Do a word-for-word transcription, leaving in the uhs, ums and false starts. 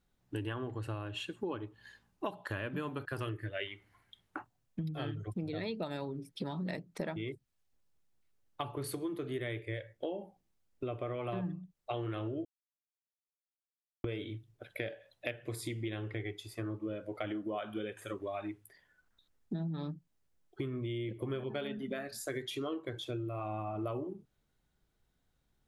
Vediamo cosa esce fuori. Ok, abbiamo beccato anche la I. Mhm. Quindi Allora, lei come ultima lettera. sì. A questo punto direi che o la parola Mm. ha una U, due I, perché è possibile anche che ci siano due vocali uguali, due lettere uguali. Mhm. Quindi come vocale diversa che ci manca c'è la, la U.